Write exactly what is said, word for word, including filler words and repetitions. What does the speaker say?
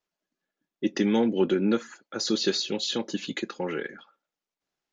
Était membre de neuf associations scientifiques étrangères.